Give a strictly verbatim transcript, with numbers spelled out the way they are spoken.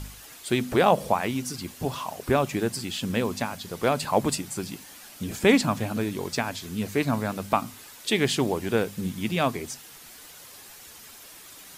所以不要怀疑自己不好，不要觉得自己是没有价值的，不要瞧不起自己，你非常非常的有价值，你也非常非常的棒，这个是我觉得你一定要给